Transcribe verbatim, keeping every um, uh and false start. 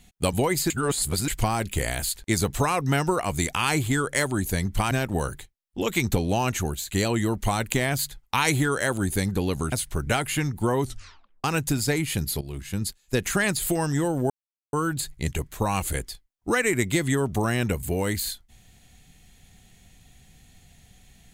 The Voices podcast is a proud member of the I Hear Everything Pod Network. Looking to launch or scale your podcast? I Hear Everything delivers production, growth, monetization solutions that transform your words into profit. Ready to give your brand a voice?